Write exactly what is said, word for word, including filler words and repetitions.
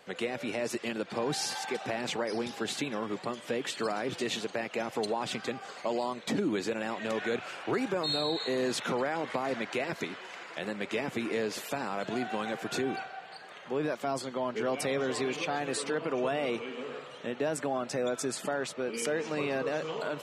McGaffey has it into the post. Skip pass right wing for Senor, who pump fakes, drives, dishes it back out for Washington. A long two is in and out, no good. Rebound, though, is corralled by McGaffey. And then McGaffey is fouled, I believe, going up for two. I believe that foul's going to go on Drell Taylor as he was trying to strip it away. And it does go on Taylor. That's his first, but certainly an